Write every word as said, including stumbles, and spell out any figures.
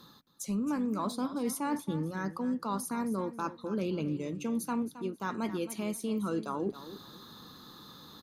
請問我想去沙田亞公角山路白普理領養中心，要搭乜嘢車先去到